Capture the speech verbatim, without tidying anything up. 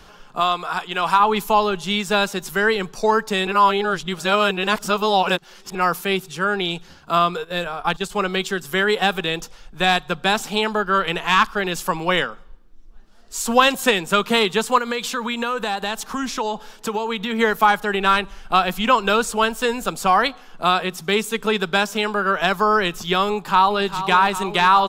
Um, you know, how we follow Jesus, it's very important in all in our faith journey. Um, and I just want to make sure it's very evident that the best hamburger in Akron is from where? Swenson's. Okay, just want to make sure we know that. That's crucial to what we do here at five thirty-nine. Uh, if you don't know Swenson's, I'm sorry. Uh, it's basically the best hamburger ever. It's young college, college guys and gals